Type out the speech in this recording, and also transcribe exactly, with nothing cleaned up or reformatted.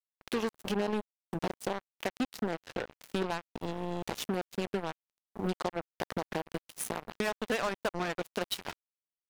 którzy zginęli w bardzo tragicznych chwilach i ta śmierć nie była nikomu tak naprawdę pisana. Ja tutaj ojca mojego straciłam.